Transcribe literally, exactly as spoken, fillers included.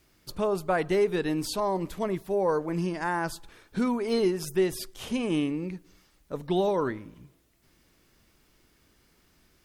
posed by David in Psalm twenty-four when he asked, "Who is this King of glory?"